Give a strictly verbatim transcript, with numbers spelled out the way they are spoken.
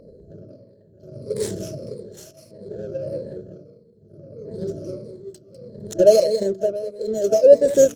This is